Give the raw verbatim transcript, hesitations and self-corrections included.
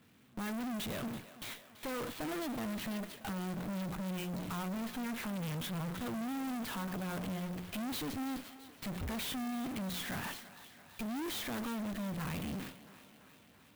Why wouldn't you? So some of the benefits of meal planning obviously are financial, but what we want to talk about is anxiousness, depression, and stress. If you struggle with anxiety,